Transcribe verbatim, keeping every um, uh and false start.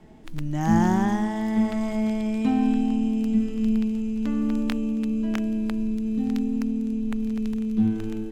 night.